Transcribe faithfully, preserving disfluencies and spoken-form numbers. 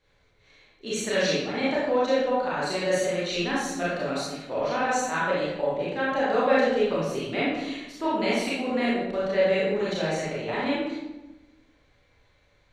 Istraživanje također pokazuje da se većina smrtonosnih požara stambenih objekata događa tijekom zime zbog nesigurne upotrebe uređaja za grijanje